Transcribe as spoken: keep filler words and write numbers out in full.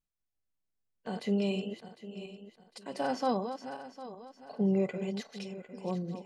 나중에 찾아서 공유를 해 줄게. 고맙네.